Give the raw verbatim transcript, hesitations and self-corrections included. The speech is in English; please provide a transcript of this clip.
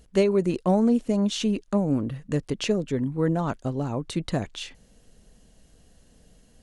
They were the only things she owned that the children were not allowed to touch.